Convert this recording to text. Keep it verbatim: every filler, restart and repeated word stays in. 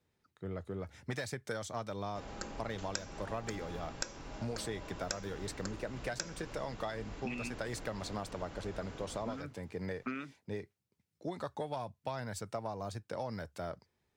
Kyllä, kyllä. Miten sitten, jos ajatellaan pari valjakko radio ja musiikki tai radioiskelmä, mikä, mikä se nyt sitten onkaan, ei puhuta mm. sitä iskelmäsanasta, vaikka siitä nyt tuossa aloitettiinkin, niin, mm. niin kuinka kovaa paine se tavallaan sitten on, että